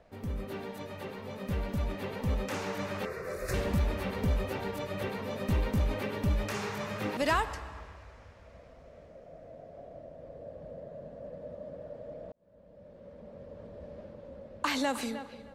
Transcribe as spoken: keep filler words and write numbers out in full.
Virat, I love you.